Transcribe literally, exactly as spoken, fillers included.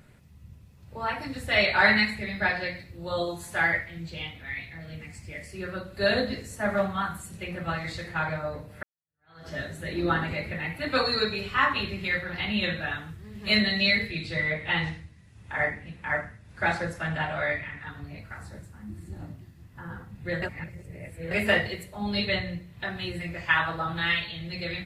Well, I can just say our Next Giving Project will start in January, early next year. So you have a good several months to think about your Chicago relatives that you want to get connected, but we would be happy to hear from any of them mm-hmm. in the near future. And our our crossroads fund dot org, I'm Emily at Crossroads Fund. So um, really, like I said, it's only been amazing to have alumni in the Giving